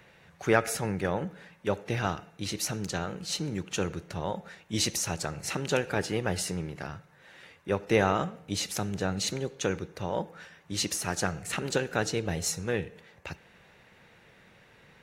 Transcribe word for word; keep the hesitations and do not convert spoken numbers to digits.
구약 성경 역대하 이십삼 장 십육 절부터 이십사 장 삼 절까지의 말씀입니다. 역대하 이십삼 장 십육 절부터 이십사 장 삼 절까지의 말씀을